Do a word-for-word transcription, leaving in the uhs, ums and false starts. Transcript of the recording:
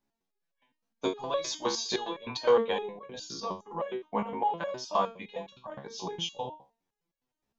The police were still interrogating witnesses of the rape when a mob outside began to practice lynch law.